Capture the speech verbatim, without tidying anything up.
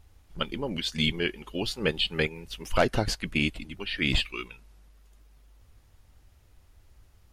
Wann immer Muslime in großen Menschenmengen zum Freitagsgebet in die Moschee strömen.